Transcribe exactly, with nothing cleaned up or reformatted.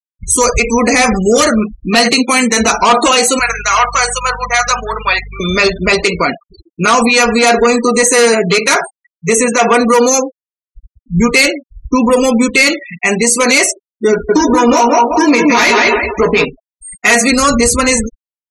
So it would have more melting point than the orthoisomer, and the orthoisomer would have the more melt, melting point. Now we are we are going to this uh, data. This is the one bromo butane, two bromo butane, and this one is the two bromo two methyl propane. As we know, this one is